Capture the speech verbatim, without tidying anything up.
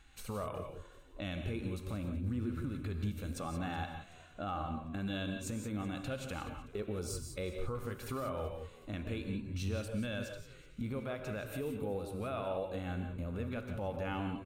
throw. And Peyton was playing really, really good defense on that. Um, and then same thing on that touchdown. It was a perfect throw, and Peyton just missed. You go back to that field goal as well, and you know they've got the ball down